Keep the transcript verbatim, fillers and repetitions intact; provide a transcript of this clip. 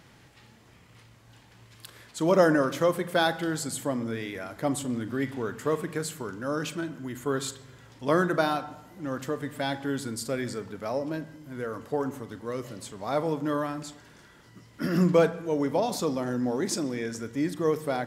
So what are neurotrophic factors? It's from the, uh, comes from the Greek word trophikos, for nourishment. We first learned about neurotrophic factors in studies of development. They're important for the growth and survival of neurons. But what we've also learned more recently is that these growth factors